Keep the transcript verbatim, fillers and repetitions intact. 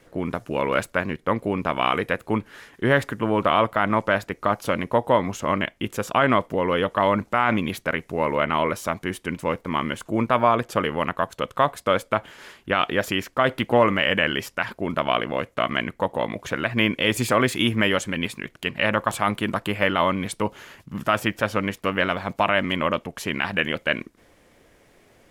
kuntapuolueesta ja nyt on kuntavaalit. Et kun yhdeksänkymmentäluvulta alkaen nopeasti katsoa, niin kokoomus on itse asiassa ainoa puolue, joka on pääministeripuolueena ollessaan pystynyt voittamaan myös kuntavaalit. Se oli vuonna kaksituhattakaksitoista ja, ja siis kaikki kolme edellistä kuntavaalivoittoa on mennyt kokoomukselle. Niin ei siis olisi ihme, jos menisi nytkin. Ehdokashankintakin heillä onnistui, tai itse asiassa onnistuu vielä vähän paremmin odotuksiin nähden, joten